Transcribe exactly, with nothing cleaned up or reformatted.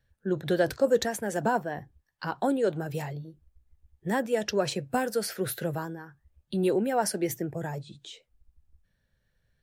lub dodatkowy czas na zabawę, a oni odmawiali. Nadia czuła się bardzo sfrustrowana i nie umiała sobie z tym poradzić.